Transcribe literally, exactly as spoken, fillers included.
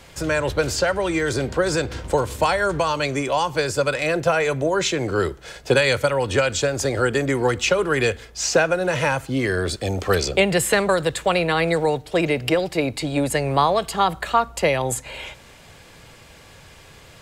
The man will spend several years in prison for firebombing the office of an anti-abortion group. Today, a federal judge sentencing Hridindu Roy Chaudhary to seven and a half years in prison. In December, the twenty-nine-year-old pleaded guilty to using Molotov cocktails